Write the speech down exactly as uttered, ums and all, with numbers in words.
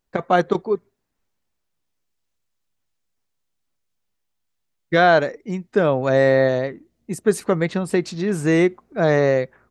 Capaz, tô com... Cara, então, é... especificamente eu não sei te dizer é,